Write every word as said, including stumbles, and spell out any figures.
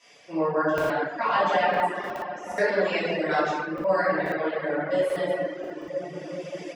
when we're working on projects, certainly as an entrepreneur and running your own business,